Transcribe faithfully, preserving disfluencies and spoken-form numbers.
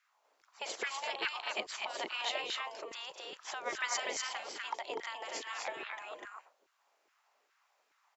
His primary aim is for the Asian community to represent himself in the international arena.